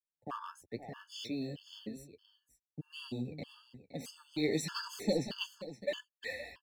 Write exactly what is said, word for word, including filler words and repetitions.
because she is me in a few years.